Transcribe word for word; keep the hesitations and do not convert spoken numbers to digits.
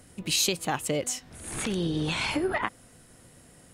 You'd be shit at it. Let's see, who...